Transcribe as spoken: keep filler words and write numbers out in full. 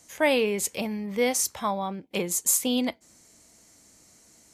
phrase in this poem is seen